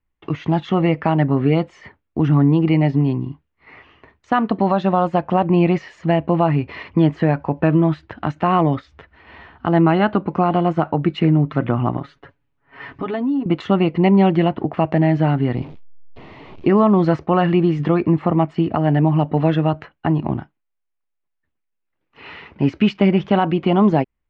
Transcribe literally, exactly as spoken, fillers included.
už na člověka nebo věc už ho nikdy nezmění. Sám to považoval za kladný rys své povahy, něco jako pevnost a stálost, ale Maja to pokládala za obyčejnou tvrdohlavost. Podle ní by člověk neměl dělat ukvapené závěry. Ilonu za spolehlivý zdroj informací ale nemohla považovat ani ona. Nejspíš tehdy chtěla být jenom za